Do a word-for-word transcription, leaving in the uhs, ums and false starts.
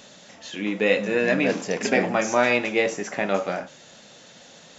It's really bad. I mean, at the back of my mind, I guess it's kind of a